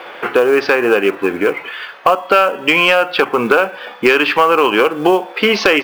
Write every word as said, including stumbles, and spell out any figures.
vesaireler yapılabiliyor. Hatta dünya çapında yarışmalar oluyor. Bu pi sayısı